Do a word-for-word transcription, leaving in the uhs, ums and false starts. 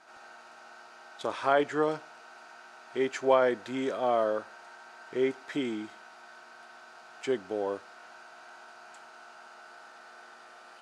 It's a Hydra H Y D R eight P jig bore.